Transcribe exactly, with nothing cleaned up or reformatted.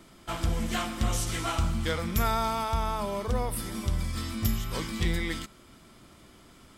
Κερνά ορόφημα στο κύλι.